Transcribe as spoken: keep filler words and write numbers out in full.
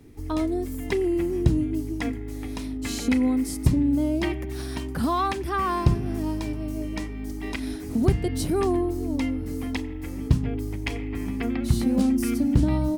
on a theme. She wants to make contact with the truth. She wants to know